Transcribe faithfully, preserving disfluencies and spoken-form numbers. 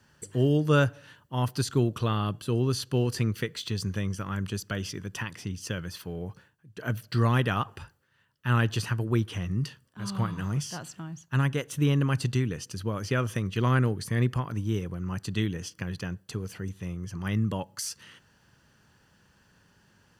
All the after school clubs, all the sporting fixtures and things that I'm just basically the taxi service for have dried up, and I just have a weekend. That's oh, quite nice. That's nice. And I get to the end of my to-do list as well. It's the other thing. July and August, the only part of the year when my to-do list goes down to two or three things, and my inbox